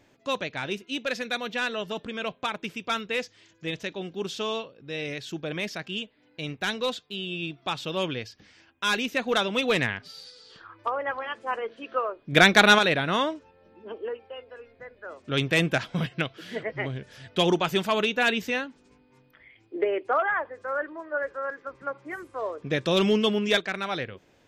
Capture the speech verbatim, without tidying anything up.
Cope Cádiz. Y presentamos ya los dos primeros participantes de este concurso de Supermes aquí en tangos y pasodobles. Alicia Jurado, muy buenas. Hola, buenas tardes, chicos. Gran carnavalera, ¿no? Lo intento, lo intento. Lo intenta, bueno. bueno. ¿Tu agrupación favorita, Alicia? De todas, de todo el mundo, de todos los tiempos. De todo el mundo mundial carnavalero.